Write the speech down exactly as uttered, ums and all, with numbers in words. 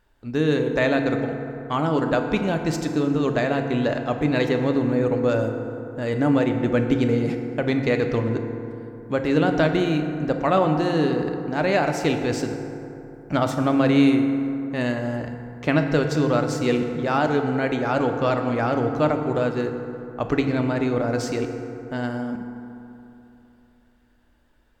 வந்து டயலாக் இருக்கும். ஆனால் ஒரு டப்பிங் ஆர்டிஸ்ட்டுக்கு வந்து ஒரு டயலாக் இல்லை அப்படின்னு நினைக்கும் போது உண்மையாக ரொம்ப என்ன மாதிரி இப்படி பண்ணிட்டீங்களே அப்படின்னு கேட்க தோணுது. பட் இதெல்லாம் தாண்டி இந்த படம் வந்து நிறைய அரசியல் பேசுது. நான் சொன்ன மாதிரி கிணத்தை வச்சு ஒரு அரசியல், யார் முன்னாடி யார் உட்காரணும் யார் உட்காரக்கூடாது அப்படிங்கிற மாதிரி ஒரு அரசியல்.